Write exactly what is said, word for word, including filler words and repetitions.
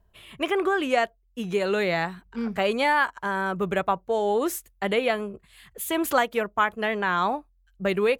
Ini kan gue lihat I G lo ya, hmm. kayaknya uh, beberapa post ada yang seems like your partner now. By the way,